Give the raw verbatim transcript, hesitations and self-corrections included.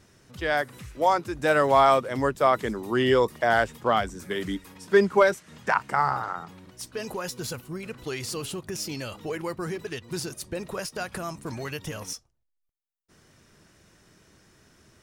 Check. Wanted, Dead or Wild, and we're talking real cash prizes, baby. spin quest dot com. SpinQuest is a free-to-play social casino. Void where prohibited. Visit spin quest dot com for more details.